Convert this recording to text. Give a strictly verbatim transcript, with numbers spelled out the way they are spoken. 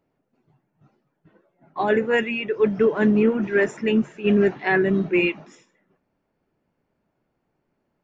Oliver Reed would do a nude wrestling scene with Alan Bates.